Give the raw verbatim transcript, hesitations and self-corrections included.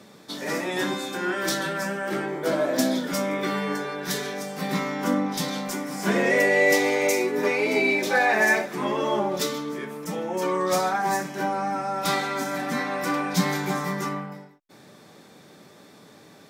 and turn back years. Take me back home before I die.